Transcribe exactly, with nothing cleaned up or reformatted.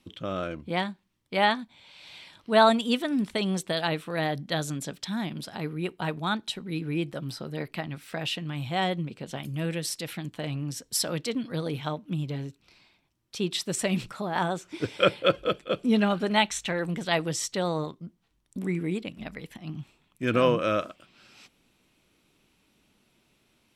time. Yeah, yeah. Well, and even things that I've read dozens of times, I re- I want to reread them so they're kind of fresh in my head because I notice different things. So it didn't really help me to teach the same class, you know, the next term because I was still rereading everything. You know, um, uh,